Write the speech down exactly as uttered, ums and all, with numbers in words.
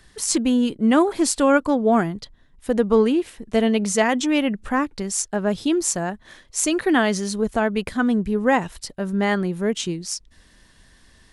to be no historical warrant for the belief that an exaggerated practice of ahimsa synchronizes with our becoming bereft of manly virtues.